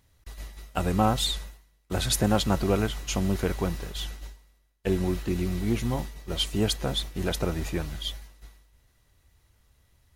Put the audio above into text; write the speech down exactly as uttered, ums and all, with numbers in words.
Además, las escenas naturales son muy frecuentes, el multilingüismo, las fiestas y las tradiciones.